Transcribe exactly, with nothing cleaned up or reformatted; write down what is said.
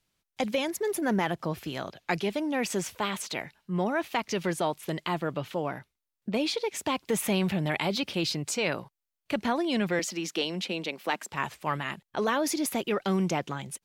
Advancements in the medical field are giving nurses faster, more effective results than ever before. They should expect the same from their education, too. Capella University's game-changing FlexPath format allows you to set your own deadlines